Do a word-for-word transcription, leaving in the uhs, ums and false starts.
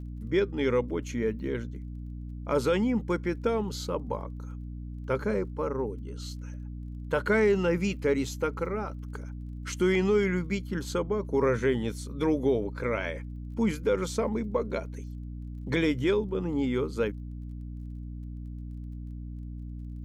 в бедной рабочей одежде, а за ним по пятам собака, такая породистая, такая на вид аристократка, что иной любитель собак, уроженец другого края, пусть даже самый богатый, глядел бы на нее завидно.